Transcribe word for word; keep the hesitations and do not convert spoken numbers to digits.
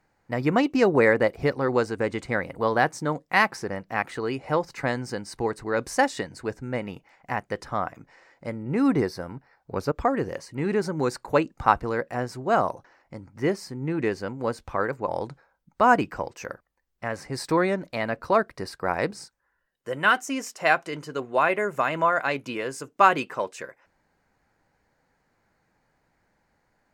Now, you might be aware that Hitler was a vegetarian. Well, that's no accident, actually. Health trends and sports were obsessions with many at the time. And nudism was a part of this. Nudism was quite popular as well. And this nudism was part of called body culture. As historian Anna Clark describes, the Nazis tapped into the wider Weimar ideas of body culture.